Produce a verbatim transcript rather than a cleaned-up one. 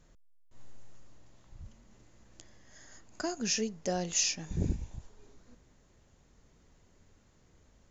как жить дальше